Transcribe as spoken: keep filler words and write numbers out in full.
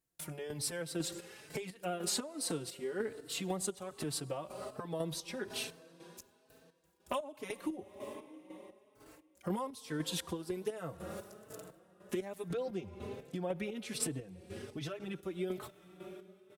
Afternoon. Sarah says, hey, uh, so-and-so's here. She wants to talk to us about her mom's church. Oh, okay, cool. Her mom's church is closing down. They have a building you might be interested in. Would you like me to put you in